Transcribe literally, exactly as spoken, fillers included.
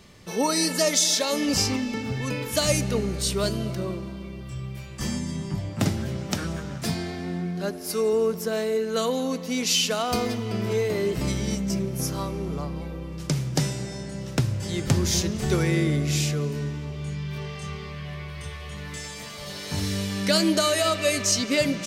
会再伤心，不再动拳头。他坐在楼梯上，也已经苍老，已不是对手。感到要被欺骗。